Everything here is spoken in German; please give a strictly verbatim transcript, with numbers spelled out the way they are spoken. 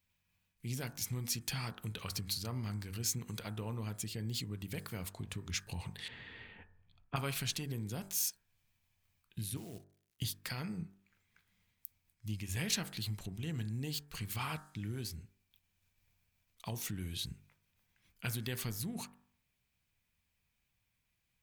Wie gesagt, ist nur ein Zitat und aus dem Zusammenhang gerissen und Adorno hat sicher nicht über die Wegwerfkultur gesprochen. Aber ich verstehe den Satz so, ich kann die gesellschaftlichen Probleme nicht privat lösen, auflösen. Also der Versuch,